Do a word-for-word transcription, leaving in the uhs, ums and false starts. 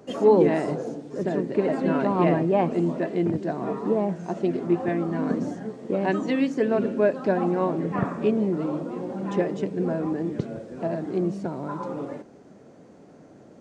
Waltz. Yes. So give it some drama, yeah, yes. In the, in the dark. Yes. I think it'd be very nice. Yes. Um, there is a lot of work going on in the church at the moment, um, inside.